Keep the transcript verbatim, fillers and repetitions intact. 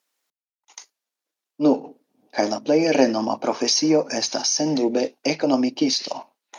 Nu, kaj la plej renoma profesio estas sendube ekonomikisto.